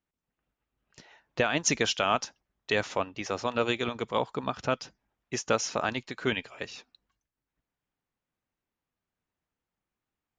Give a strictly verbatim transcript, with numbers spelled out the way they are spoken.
Der einzige Staat, der von dieser Sonderregelung Gebrauch gemacht hat, ist das Vereinigte Königreich.